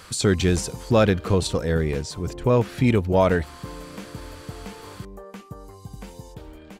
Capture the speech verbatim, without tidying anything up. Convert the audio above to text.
Surges flooded coastal areas with twelve feet of water.